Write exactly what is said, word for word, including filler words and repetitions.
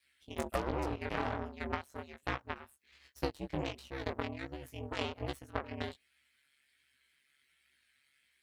you know, go into your bone, your muscle, your fat mass, so that you can make sure that when you're losing weight, and this is what we measure